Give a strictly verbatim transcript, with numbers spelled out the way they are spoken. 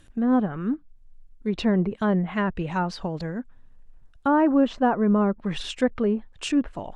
"Madam," returned the unhappy householder, "I wish that remark were strictly truthful.